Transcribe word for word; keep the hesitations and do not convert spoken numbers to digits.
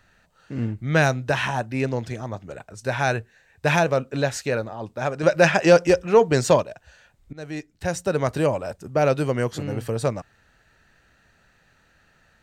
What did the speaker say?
Mm. Men det här, det är någonting annat med det här. Det här, det här var läskigare än allt. Det här, det, det här, jag, jag, Robin sa det. När vi testade materialet, Berra, du var med också mm. när vi förra söndag.